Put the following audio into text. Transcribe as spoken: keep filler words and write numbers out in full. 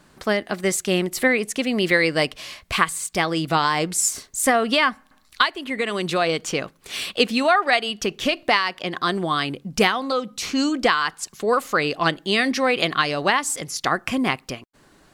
of this game. It's very, it's giving me very like pastel-y vibes. So yeah, I think you're going to enjoy it too. If you are ready to kick back and unwind, download Two Dots for free on Android and iOS and start connecting.